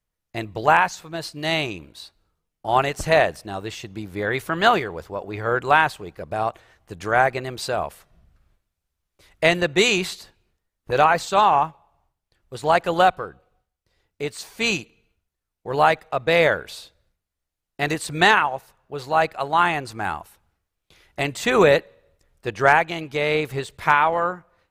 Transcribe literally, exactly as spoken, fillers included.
and blasphemous names on its heads. Now, this should be very familiar with what we heard last week about the dragon himself. And the beast that I saw was like a leopard. Its feet were like a bear's, and its mouth was like a lion's mouth. And to it the dragon gave his power